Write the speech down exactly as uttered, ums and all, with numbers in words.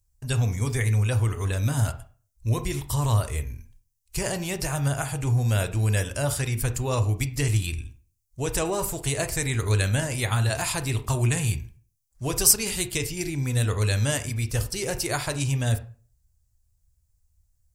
أحدهم يذعن له العلماء وبالقرائن، كأن يدعم أحدهما دون الآخر فتواه بالدليل، وتوافق أكثر العلماء على أحد القولين، وتصريح كثير من العلماء بتخطئة أحدهما